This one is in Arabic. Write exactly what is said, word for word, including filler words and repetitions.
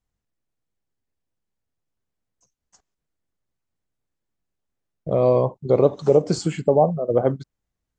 اه، جربت جربت السوشي طبعا، انا بحب.